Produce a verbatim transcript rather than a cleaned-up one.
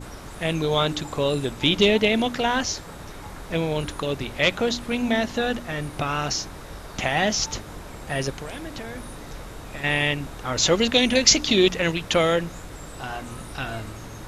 and we want to call the video demo class, and we want to call the echo string method and pass test as a parameter, and our server is going to execute and return um, um,